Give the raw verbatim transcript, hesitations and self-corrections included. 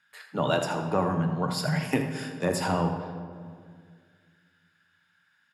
No, that's how government works, sorry. That's how